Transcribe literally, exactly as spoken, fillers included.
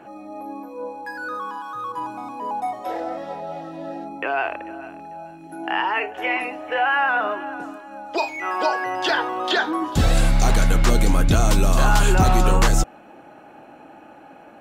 Yeah, I can't stop. Whoa, whoa, yeah, yeah. I got the plug in my dialogue. I get the rest.